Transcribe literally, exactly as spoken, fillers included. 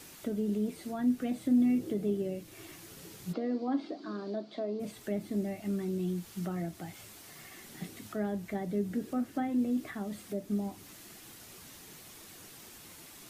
to release one prisoner to the year. There was a notorious prisoner, a man named Barabbas. As the crowd gathered before Pilate's house that mo